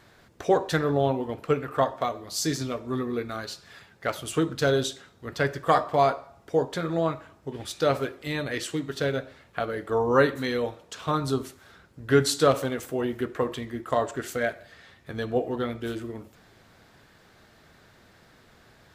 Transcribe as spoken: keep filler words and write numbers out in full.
pork tenderloin. We're going to put it in the crock pot. We're going to season it up really, really nice. Got some sweet potatoes. We're going to take the crock pot pork tenderloin. We're going to stuff it in a sweet potato. Have a great meal. Tons of good stuff in it for you. Good protein, good carbs, good fat. And then what we're going to do is we're going to